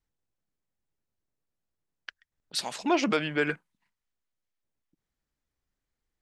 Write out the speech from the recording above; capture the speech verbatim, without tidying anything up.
C'est un fromage, le Babybel.